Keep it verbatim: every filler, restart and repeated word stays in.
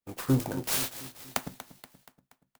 improvement.